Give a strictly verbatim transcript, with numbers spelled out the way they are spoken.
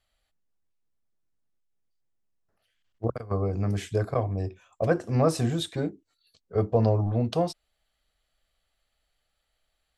Ouais, ouais, ouais, non, mais je suis d'accord. Mais en fait, moi, c'est juste que euh, pendant longtemps,